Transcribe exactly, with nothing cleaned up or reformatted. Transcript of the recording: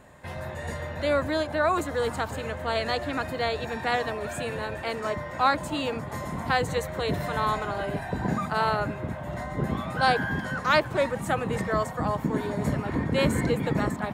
They were really, they're always a really tough team to play, and they came out today even better than we've seen them. And like our team has just played phenomenally. Um, like I've played with some of these girls for all four years, and like this is the best I've